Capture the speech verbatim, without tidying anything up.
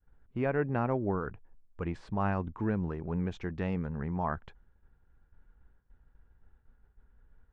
He uttered not a word, but he smiled grimly when Mister Damon remarked,